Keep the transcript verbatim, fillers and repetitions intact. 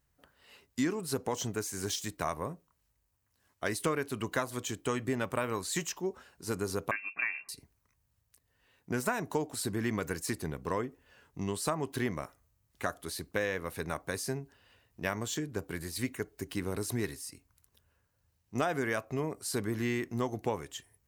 Ирод започна да се защитава, а историята доказва, че той би направил всичко, за да запази си. Не знаем колко са били мъдреците на брой, но само трима, както се пее в една песен, нямаше да предизвикат такива размирици. Най-вероятно са били много повече,